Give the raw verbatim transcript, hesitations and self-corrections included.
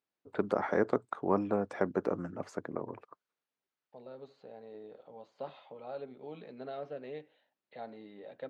تبدأ حياتك والّا تحب تأمِّن نَفْسك الأول؟ والله بُص، يعني هو الصح والعقل بيقول إن أنا مثلًا إيه، يعني أكمّل